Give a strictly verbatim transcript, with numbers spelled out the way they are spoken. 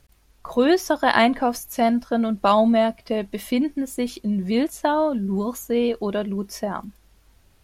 Größere Einkaufszentren und Baumärkte befinden sich in Wilzau, Lursee oder Luzern.